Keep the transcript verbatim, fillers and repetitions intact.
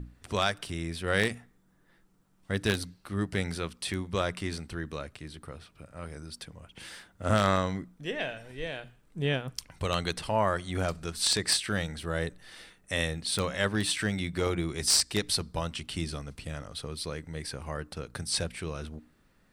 black keys, right? Right, there's groupings of two black keys and three black keys across the pad. Okay, this is too much. Um, yeah, yeah, yeah. But on guitar, you have the six strings, right? And so every string you go to, it skips a bunch of keys on the piano. So it's like makes it hard to conceptualize